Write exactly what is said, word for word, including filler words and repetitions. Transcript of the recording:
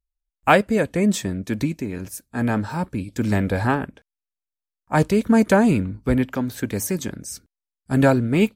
I pay attention to details and am happy to lend a hand. I take my time when it comes to decisions, and I'll make